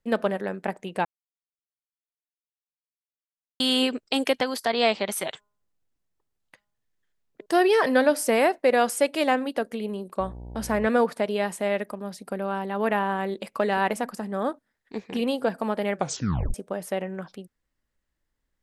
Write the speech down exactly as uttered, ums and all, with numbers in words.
no ponerlo en práctica. ¿Y en qué te gustaría ejercer? Todavía no lo sé, pero sé que el ámbito clínico, o sea, no me gustaría ser como psicóloga laboral, escolar, esas cosas no. Ujú. Clínico es como tener, si puede ser en un hospital.